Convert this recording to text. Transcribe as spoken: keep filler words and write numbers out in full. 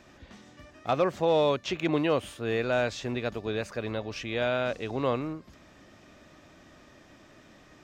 Adolfo Txiki Muñoz, ela sindikatuko idazkari nagusia, egunon.